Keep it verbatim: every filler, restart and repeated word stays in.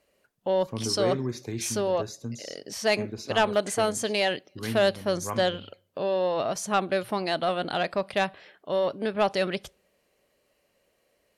Och så, så sen ramlade Sanser ner för ett fönster och så han blev fångad av en Aarakocra. Och nu pratar jag om riktigt